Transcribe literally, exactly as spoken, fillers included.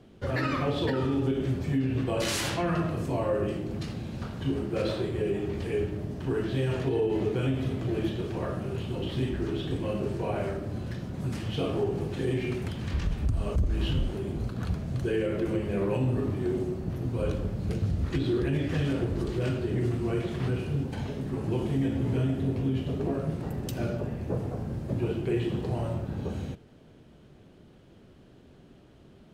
I'm also a little bit confused about the current authority to investigate. If, for example, the Bennington Police Department, it's no secret, has come under fire on several occasions uh, recently. They are doing their own review, but is there anything that would prevent the Human Rights Commission from looking at the Bennington Police Department, at, just based upon